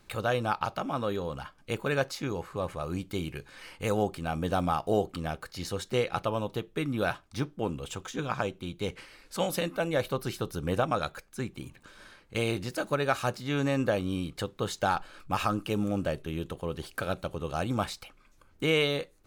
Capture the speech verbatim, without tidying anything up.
巨大な頭のような、えこれが宙をふわふわ浮いている、え大きな目玉、大きな口、そして頭のてっぺんにはじゅっぽんの触手が生えていて、その先端には一つ一つ目玉がくっついている。えー、実はこれがはちじゅうねんだいにちょっとした、まあ、版権問題というところで引っかかったことがありまして、で